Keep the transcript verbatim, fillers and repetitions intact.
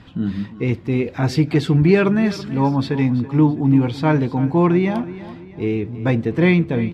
Uh-huh. Este, así que es un viernes, lo vamos a hacer en Club Universal de Concordia, eh, veinte treinta,